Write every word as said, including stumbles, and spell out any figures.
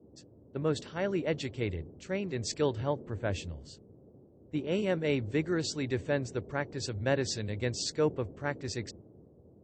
the most highly educated, trained and skilled health professionals. The A M A vigorously defends the practice of medicine against scope of practice